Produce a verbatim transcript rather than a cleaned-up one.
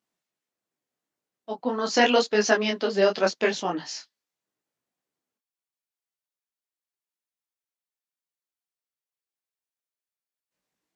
O conocer los pensamientos de otras personas.